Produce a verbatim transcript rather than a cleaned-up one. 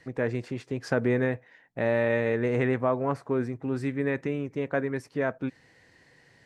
muita gente, a gente tem que saber, né, é, le- relevar algumas coisas. Inclusive, né, tem, tem academias que aplicam